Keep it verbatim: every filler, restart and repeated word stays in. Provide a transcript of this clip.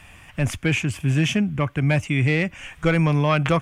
and specialist physician, Doctor Matthew Hare. Got him online. Doctor